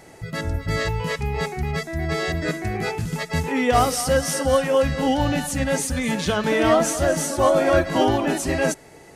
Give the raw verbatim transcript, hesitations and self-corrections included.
Ja se svojoj punici ne sviđam, ja se svojoj punici ne sviđam.